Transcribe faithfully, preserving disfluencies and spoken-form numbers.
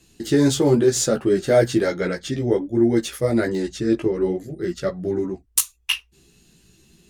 eky'ensonda essatu ekya kiragala kiri waggulu w'ekifaananyi ekyetooloovu ekya bbululu.